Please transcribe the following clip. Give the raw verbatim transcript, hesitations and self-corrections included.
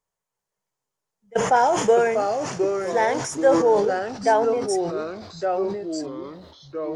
The power The burn power burn flanks the hole flanks down the its hole down its hole.